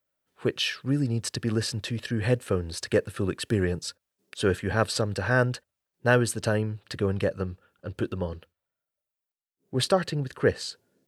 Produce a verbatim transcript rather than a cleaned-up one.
which really needs to be listened to through headphones to get the full experience. So if you have some to hand, now is the time to go and get them and put them on. We're starting with Chris,